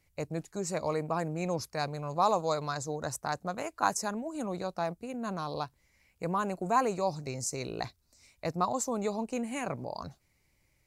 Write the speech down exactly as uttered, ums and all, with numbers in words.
että nyt kyse oli vain minusta ja minun valovoimaisuudesta. Että mä veikkaan, että se on muhinut jotain pinnan alla ja mä oon niin kuin välijohdin sille, että mä osuin johonkin hermoon.